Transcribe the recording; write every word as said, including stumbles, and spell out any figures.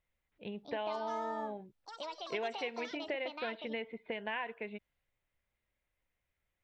Então, Então, eu achei eu muito achei muito interessante esse cenário interessante que a gente nesse cenário que a gente